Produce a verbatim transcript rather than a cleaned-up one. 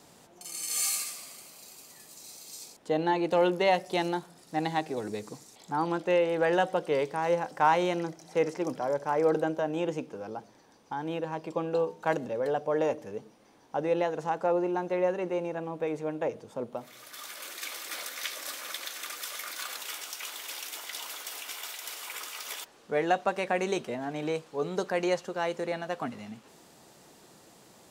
ಚೆನ್ನಾಗಿ ತೊಳೆದೇ ಅಕ್ಕಿಯನ್ನು ನೆನೆ ಹಾಕಿಕೊಳ್ಬೇಕು. ನಾವು ಮತ್ತು ಈ ಬೆಳ್ಳಪ್ಪಕ್ಕೆ ಕಾಯಿ ಕಾಯಿಯನ್ನು ಸೇರಿಸ್ಲಿಕ್ಕೆ ಉಂಟು. ಆಗ ಕಾಯಿ ಹೊಡೆದಂಥ ನೀರು ಸಿಗ್ತದಲ್ಲ, ಆ ನೀರು ಹಾಕಿಕೊಂಡು ಕಡಿದ್ರೆ ಬೆಳ್ಳಪ್ಪ ಒಳ್ಳೆಯದಾಗ್ತದೆ. ಅದು ಎಲ್ಲಿಯಾದರೂ ಸಾಕಾಗೋದಿಲ್ಲ ಅಂತೇಳಿ ಆದರೆ ಇದೇ ನೀರನ್ನು ಉಪಯೋಗಿಸಿಕೊಂಡ್ರೆ ಆಯಿತು. ಸ್ವಲ್ಪ ಬೆಳ್ಳಪ್ಪಕ್ಕೆ ಕಡಿಲಿಕ್ಕೆ ನಾನಿಲ್ಲಿ ಒಂದು ಕಡಿಯಷ್ಟು ಕಾಯಿ ತುರಿಯನ್ನು ತಗೊಂಡಿದ್ದೇನೆ.